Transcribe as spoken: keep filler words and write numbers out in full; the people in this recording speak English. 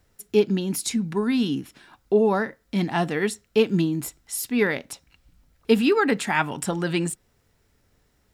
It means to breathe, or in others, it means spirit. If you were to travel to Living